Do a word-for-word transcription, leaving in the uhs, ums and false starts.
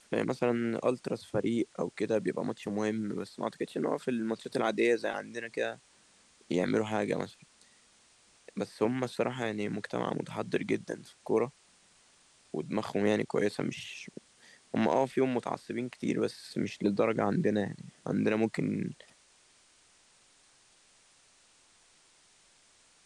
فمثلا التراس فريق او كده بيبقى ماتش مهم، بس ما اعتقدش ان هو في الماتشات العاديه زي عندنا كده يعملوا حاجه مثلا. بس هم الصراحه يعني مجتمع متحضر جدا في الكوره، ودماغهم يعني كويسه. مش هم اه فيهم متعصبين كتير بس مش للدرجه عندنا. يعني عندنا ممكن